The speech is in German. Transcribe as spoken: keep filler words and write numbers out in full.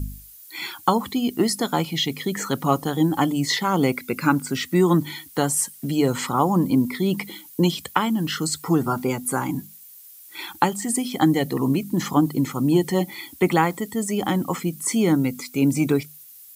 Auch die österreichische Kriegsreporterin Alice Scharleck bekam zu spüren, dass wir Frauen im Krieg nicht einen Schuss Pulver wert seien. Als sie sich an der Dolomitenfront informierte, begleitete sie ein Offizier, mit dem sie durch